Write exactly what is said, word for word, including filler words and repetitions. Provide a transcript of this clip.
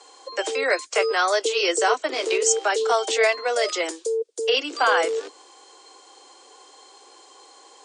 The fear of technology is often induced by culture and religion. eighty-five.